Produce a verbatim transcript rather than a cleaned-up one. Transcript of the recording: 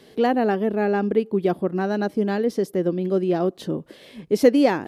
Declara la guerra al hambre y cuya jornada nacional es este domingo día ocho. Ese día